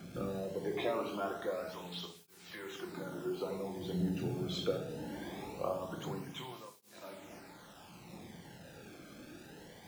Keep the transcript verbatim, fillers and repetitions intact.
Uh, but the charismatic guy is also fierce competitors. I know there's a mutual respect uh, between the two of them.